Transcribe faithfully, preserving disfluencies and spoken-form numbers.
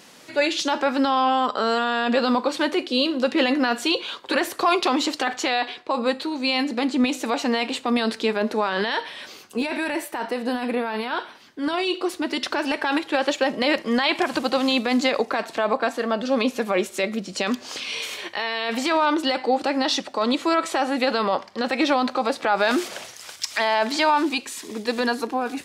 To jeszcze na pewno, yy, wiadomo, kosmetyki do pielęgnacji, które skończą się w trakcie pobytu, więc będzie miejsce właśnie na jakieś pamiątki ewentualne. Ja biorę statyw do nagrywania. No i kosmetyczka z lekami, która też naj, najprawdopodobniej będzie u Kacpra, bo Kacper ma dużo miejsca w walizce, jak widzicie. E, wzięłam z leków, tak na szybko, Nifuroxazy, wiadomo, na takie żołądkowe sprawy. E, wzięłam Vicks, gdyby nas zapał jakiś